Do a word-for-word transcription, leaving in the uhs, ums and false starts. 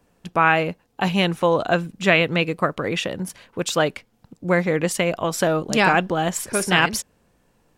by a handful of giant mega corporations, which, like, we're here to say also, like, yeah. God bless Co-signed. Snaps.